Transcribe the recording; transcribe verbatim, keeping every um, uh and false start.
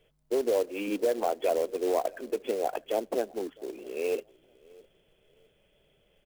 တို့တော့ဒီဘက်မှာကြတော့သူတို့ကအထူးသဖြင့်ကအကြမ်းဖက်မှုဆိုရင်